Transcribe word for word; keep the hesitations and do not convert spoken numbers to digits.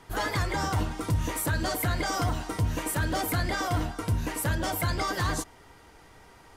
Sando, sando, sando, sando, sando, sando,